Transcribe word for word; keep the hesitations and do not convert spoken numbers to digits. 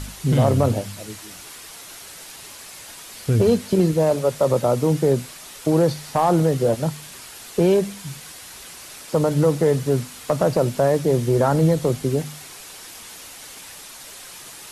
Normal है सारी चीज। एक चीज मैं अलबत्ता बता दूं कि पूरे साल में जो है ना, एक समझ लो कि जो पता चलता है कि वीरानियत होती है